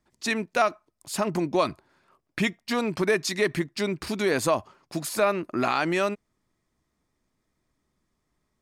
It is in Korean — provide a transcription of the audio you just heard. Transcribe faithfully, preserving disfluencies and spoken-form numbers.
찜닭 상품권, 빅준 부대찌개 빅준 푸드에서 국산 라면